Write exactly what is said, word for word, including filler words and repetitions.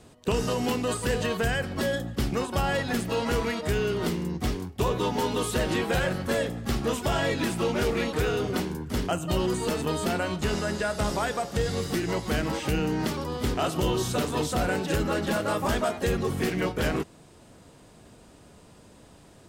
Todo mundo se diverte nos bailes do meu rincão. Todo mundo se diverte nos bailes do meu rincão. As moças vão sarandeando, a indiada vai batendo firme o pé no chão. As moças vão sarandeando, a indiada vai batendo firme o pé no chão.